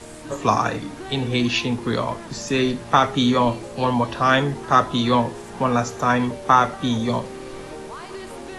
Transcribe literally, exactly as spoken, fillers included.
Fly in Haitian Creole. You say papillon one more time, papillon one last time, papillon.